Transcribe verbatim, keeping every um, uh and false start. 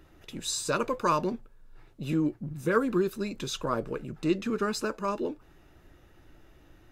You set up a problem, you very briefly describe what you did to address that problem,